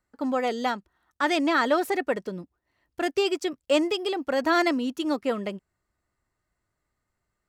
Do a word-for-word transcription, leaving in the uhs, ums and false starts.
ക്കുമ്പോഴെല്ലാം അത് എന്നെ അലോസരപ്പെടുത്തുന്നു, പ്രത്യേകിച്ചും എന്തെങ്കിലും പ്രധാന മീറ്റിംഗ് ഒക്കെ ഉണ്ടെങ്കിൽ.